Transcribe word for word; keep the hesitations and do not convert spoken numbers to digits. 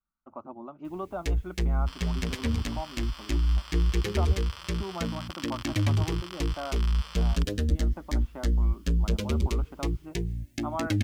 কথা বললাম। এগুলোতে আমি আসলে পেঁয়াজ, মরিচ এগুলো খুব কম ইউজ করি। কিন্তু আমি একটু মানে তোমার সাথে ভর্তা নিয়ে কথা বলতে গিয়ে একটা আ এক্সপেরিয়েন্স এর কথা শেয়ার কর মানে মনে পড়ল। সেটা হচ্ছে যে আমার